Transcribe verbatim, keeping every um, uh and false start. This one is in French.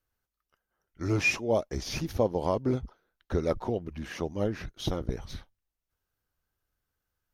Le choix est si favorable que la courbe du chômage s'inverse.